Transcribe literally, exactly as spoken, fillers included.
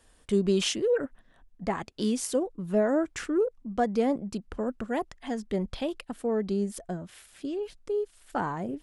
To be sure, that is so very true, but then the portrait has been taken for this uh, fifty-five